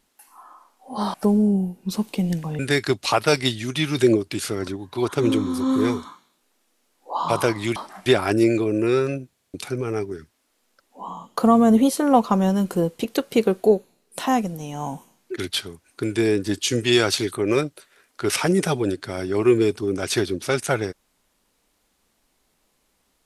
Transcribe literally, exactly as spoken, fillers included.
와, 너무 무섭겠는 걸요. 근데 그 바닥이 유리로 된 것도 있어가지고 그것 타면 좀 무섭고요. 바닥 와, 유리 아닌 거는 탈만하고요. 와. 그러면 휘슬러 가면은 그 픽투픽을 꼭 타야겠네요. 그렇죠. 근데 이제 준비하실 거는 그 산이다 보니까 여름에도 날씨가 좀 쌀쌀해.